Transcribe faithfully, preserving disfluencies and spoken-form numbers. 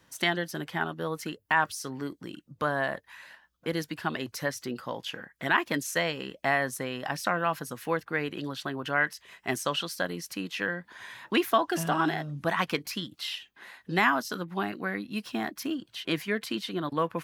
Standards and accountability, absolutely. But it has become a testing culture. And I can say as a, I started off as a fourth grade English language arts and social studies teacher. We focused oh. on it, but I could teach. Now it's to the point where you can't teach. If you're teaching in a low